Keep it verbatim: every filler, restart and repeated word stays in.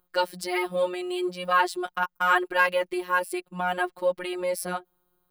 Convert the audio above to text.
कफ जै होमिनिन जीवाश्म आ आन प्रागैतिहासिक मानव खोपड़ी मे सँ